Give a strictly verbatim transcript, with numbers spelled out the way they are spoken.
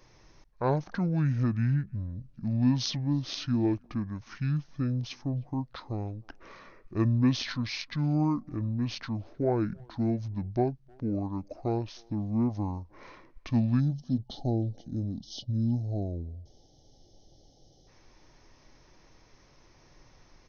After we had eaten, Elizabeth selected a few things from her trunk, and Mister Stewart and Mister White drove the buckboard across the river to leave the trunk in its new home.